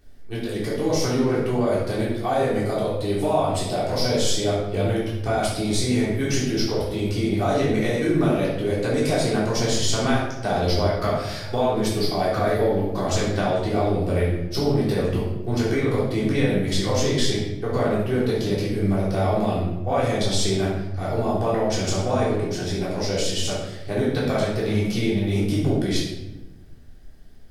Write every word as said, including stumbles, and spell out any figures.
Nyt eli tuossa juuri tuo, että nyt aiemmin katsottiin vaan sitä prosessia ja nyt päästiin siihen yksityiskohtiin kiinni. Aiemmin ei ymmärretty, että mikä siinä prosessissa mättää, jos vaikka valmistusaika ei ollutkaan se, mitä oltiin alun perin suunniteltu. Kun se pilkottiin pienemmiksi osiksi, jokainen työntekijäkin ymmärtää oman vaiheensa siinä tai oman panoksensa vaikutuksen siinä prosessissa. Ja nyt te pääsette niihin kiinni, niihin kipupisteisiin.